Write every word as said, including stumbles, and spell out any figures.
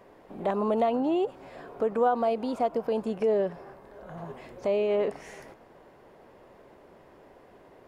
dah memenangi peluang Mybi satu titik tiga. Saya